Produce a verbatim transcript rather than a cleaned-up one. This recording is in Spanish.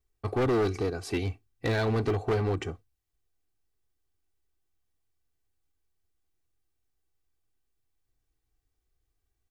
Me acuerdo del Tera, sí. En algún momento lo jugué mucho.